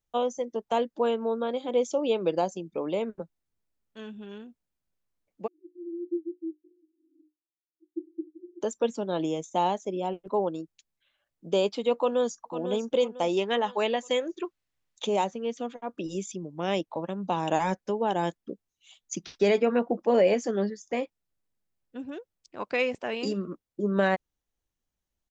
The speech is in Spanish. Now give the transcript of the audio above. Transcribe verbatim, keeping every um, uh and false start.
en total podemos manejar eso bien, ¿verdad? Sin problema. Ujú. Bueno, estas personalizadas sería algo bonito. De hecho, yo conozco una imprenta ahí en Alajuela Centro que hacen eso rapidísimo, ma, y cobran barato, barato. Si quiere, yo me ocupo de eso, no sé usted. Ujú. Ok, está Y, bien. y ma,